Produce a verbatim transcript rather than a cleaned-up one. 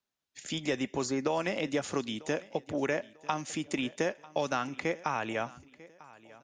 Figlia di Poseidone e di Afrodite, oppure Anfitrite od anche Alia.